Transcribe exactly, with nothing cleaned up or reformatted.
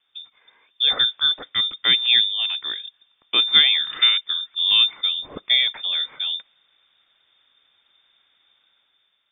They're a group of Spaniards hundred, but they are hackers, long-nosed, gambler,